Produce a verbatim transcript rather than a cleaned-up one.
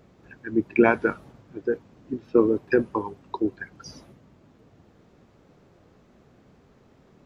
amygdala at the infratemporal cortex.